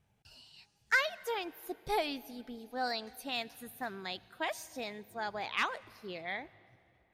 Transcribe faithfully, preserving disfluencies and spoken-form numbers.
I don't suppose you'd be willing to answer some of my questions while we're out here?